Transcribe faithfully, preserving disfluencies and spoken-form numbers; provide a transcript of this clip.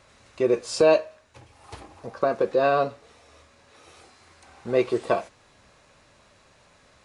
get it set and clamp it down, make your cut.